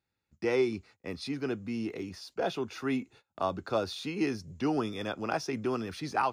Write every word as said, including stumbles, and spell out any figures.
day, and she's going to be a special treat uh, because she is doing, and when I say doing, if she's out